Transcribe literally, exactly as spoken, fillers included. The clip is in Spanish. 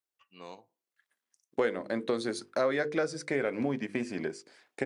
No. Bueno, entonces había clases que eran muy difíciles, que